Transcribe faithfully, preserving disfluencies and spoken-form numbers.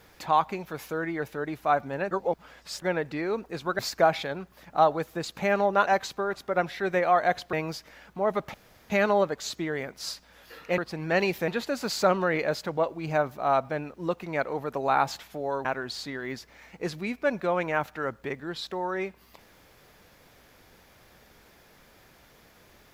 talking for thirty or thirty-five minutes. What we're going to do is we're going to discussion uh, with this panel, not experts, but I'm sure they are experts, more of a p- panel of experience. Experts in many things. Just as a summary as to what we have uh, been looking at over the last four Matters series, is we've been going after a bigger story.